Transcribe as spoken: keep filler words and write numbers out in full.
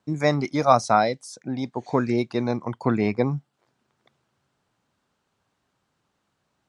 Einwände Ihrerseits, liebe Kolleginnen und Kollegen?